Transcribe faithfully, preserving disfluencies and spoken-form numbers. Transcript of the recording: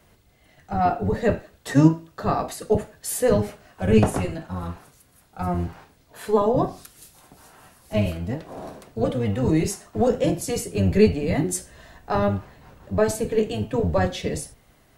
Uh, we have two cups of self-raising uh, um, flour, and what we do is we add these ingredients um, basically in two batches.